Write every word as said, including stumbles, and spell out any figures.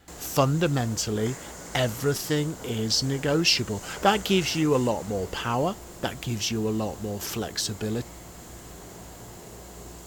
Fundamentally, everything is negotiable. That gives you a lot more power. That gives you a lot more flexibility.